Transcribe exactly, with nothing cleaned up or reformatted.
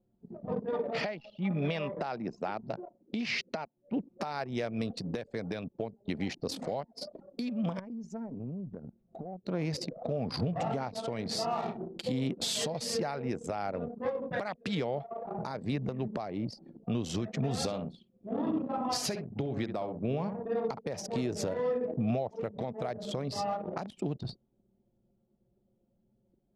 regimentalizada, estatutariamente defendendo pontos de vista fortes e, mais ainda, contra esse conjunto de ações que socializaram para pior a vida do país nos últimos anos. Sem dúvida alguma, a pesquisa mostra contradições absurdas.